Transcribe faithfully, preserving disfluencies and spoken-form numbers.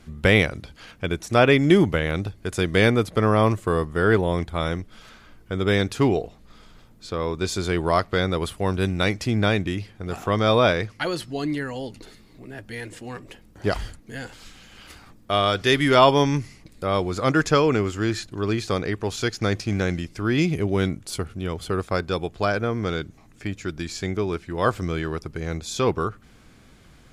band. And it's not a new band. It's a band that's been around for a very long time, and the band Tool. So this is a rock band that was formed in nineteen ninety, and they're wow. from L A. I was one year old when that band formed. Yeah. Yeah. Uh, debut album uh, was Undertow, and it was re- released on April sixth, nineteen ninety-three. It went, you know, certified double platinum, and it featured the single, if you are familiar with the band, Sober.